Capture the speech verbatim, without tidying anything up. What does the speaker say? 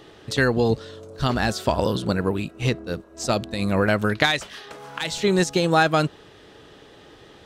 Enter will come as follows whenever we hit the sub thing or whatever. Guys, I stream this game live on